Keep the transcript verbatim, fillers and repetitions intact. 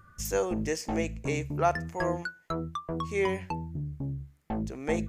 So just make a platform here to make